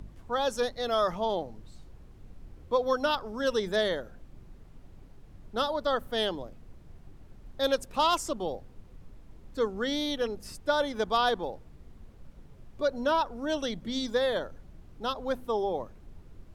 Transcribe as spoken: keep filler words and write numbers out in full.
present in our homes, but we're not really there. Not with our family. And it's possible to read and study the Bible, but not really be there, not with the Lord.